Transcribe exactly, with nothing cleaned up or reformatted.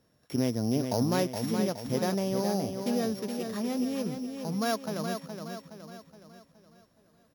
김혜정님, 엄마의 추진력 대단해요. 김현수씨, 강현님, 엄마 역할 너무